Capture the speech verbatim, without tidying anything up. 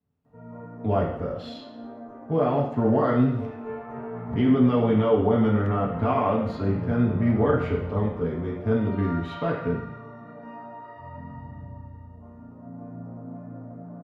like this? Well, for one, even though we know women are not gods, they tend to be worshipped, don't they? They tend to be respected.